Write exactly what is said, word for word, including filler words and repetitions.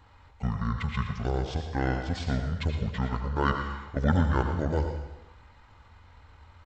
gửi đến chương trình chúng ta rất, uh, rất sớm trong buổi trưa ngày hôm nay, và với lời nhắn đó là